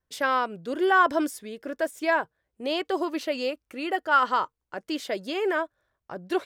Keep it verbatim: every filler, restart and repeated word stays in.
तेषां दुर्लाभं स्वीकृतस्य नेतुः विषये क्रीडकाः अतिशयेन अद्रुह्यन्ते।